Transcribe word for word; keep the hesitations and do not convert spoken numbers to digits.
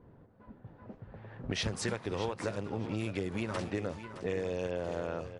مش هنسيبها كده اهوت، لا نقوم ايه جايبين عندنا آه